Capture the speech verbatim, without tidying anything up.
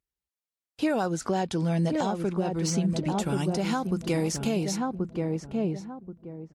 Here I was glad to learn that Alfred Weber seemed to be trying to help with Gary's case.